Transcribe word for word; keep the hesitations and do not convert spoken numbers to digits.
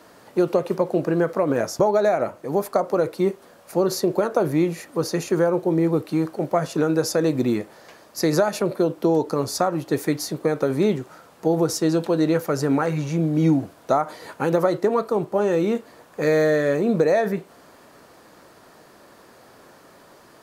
eu tô aqui para cumprir minha promessa. Bom, galera, eu vou ficar por aqui. Foram cinquenta vídeos, vocês estiveram comigo aqui compartilhando dessa alegria. Vocês acham que eu tô cansado de ter feito cinquenta vídeos? Por vocês eu poderia fazer mais de mil, tá? Ainda vai ter uma campanha aí, é, em breve.